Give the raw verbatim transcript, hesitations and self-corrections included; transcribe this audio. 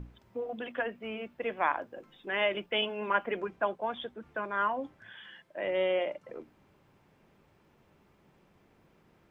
públicas e privadas, né? Ele tem uma atribuição constitucional, é,